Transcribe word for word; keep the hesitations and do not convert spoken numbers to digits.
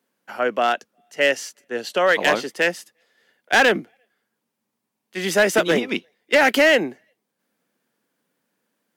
Hobart test, the historic Hello? Ashes test. Adam, did you say something? Can you hear me? Yeah, I can.